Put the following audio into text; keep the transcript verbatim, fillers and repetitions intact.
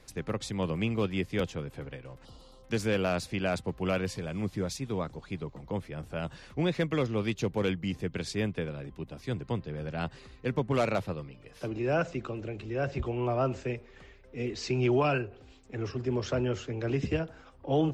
este próximo domingo dieciocho de febrero. Desde las filas populares el anuncio ha sido acogido con confianza. Un ejemplo es lo dicho por el vicepresidente de la Diputación de Pontevedra, el popular Rafa Domínguez. Estabilidad y con tranquilidad y con un avance eh, sin igual en los últimos años en Galicia, o un